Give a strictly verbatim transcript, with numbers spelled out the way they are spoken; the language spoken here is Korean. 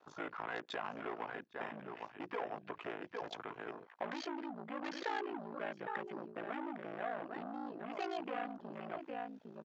옷을 갈아입지 않으려고 할지 않으려고 할 이때 어떻게 대처를 해요? 어르신들이 목욕을 싫어하는 이유가 몇 가지 있다고 하는데요. 이미 위생에 대한 개념에 대한 개념